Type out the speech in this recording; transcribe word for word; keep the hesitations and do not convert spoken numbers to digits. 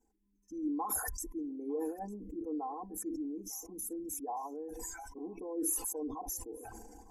die Macht in Mähren übernahm für die nächsten fünf Jahre Rudolf von Habsburg.